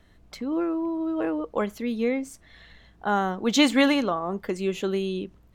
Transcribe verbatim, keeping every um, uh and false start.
two or, or three years, uh, which is really long because usually